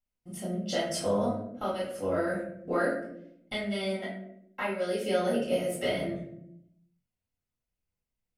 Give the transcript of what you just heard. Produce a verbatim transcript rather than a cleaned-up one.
some gentle pelvic floor work. And then I really feel like it has been